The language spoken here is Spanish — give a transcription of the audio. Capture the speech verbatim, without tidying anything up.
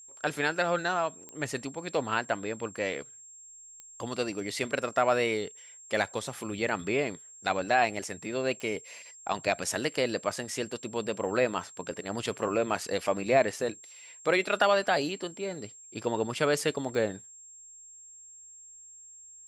al final de la jornada me sentí un poquito mal también porque, como te digo, yo siempre trataba de que las cosas fluyeran bien, la verdad, en el sentido de que, aunque a pesar de que le pasen ciertos tipos de problemas, porque tenía muchos problemas eh, familiares él, pero yo trataba de estar ahí, ¿tú entiendes? Y como que muchas veces como que